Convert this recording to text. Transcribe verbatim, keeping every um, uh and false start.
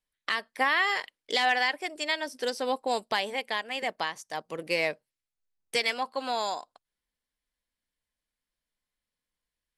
Acá, la verdad, Argentina, nosotros somos como país de carne y de pasta, porque tenemos como